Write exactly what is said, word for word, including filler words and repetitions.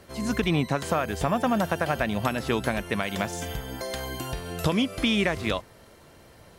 地づくりに携わるさまざまな方々にお話を伺ってまいります。とみっぴーラジオ。